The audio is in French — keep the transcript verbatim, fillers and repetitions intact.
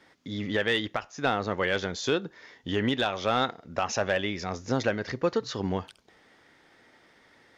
il, il, avait, il est parti dans un voyage dans le sud, il a mis de l'argent dans sa valise en se disant « je la mettrai pas toute sur moi ».